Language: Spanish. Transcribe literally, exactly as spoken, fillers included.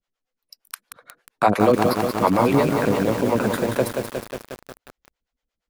Carlota Amalia terminó como regente hasta